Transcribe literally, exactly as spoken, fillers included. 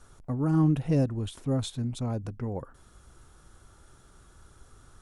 A round head was thrust inside the door.